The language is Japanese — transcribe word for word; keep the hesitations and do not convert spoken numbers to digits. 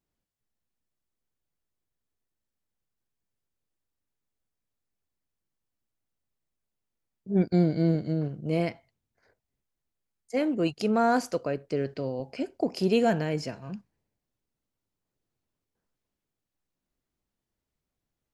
うんうんうんうん、ね。全部行きますとか言ってると、結構キリがないじゃん。